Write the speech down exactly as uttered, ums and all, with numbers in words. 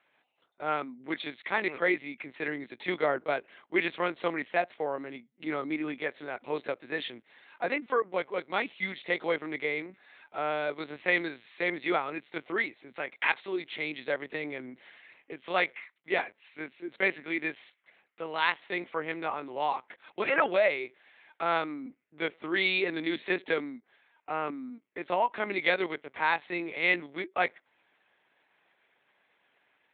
um, which is kind of crazy considering he's a two guard. But we just run so many sets for him, and he, you know, immediately gets in that post up position. I think for like like my huge takeaway from the game uh, was the same as same as you, Alan. It's the threes. It's like absolutely changes everything, and it's like yeah, it's it's, it's basically this the last thing for him to unlock. Well, in a way, um, the three and the new system. Um, it's all coming together with the passing, and we like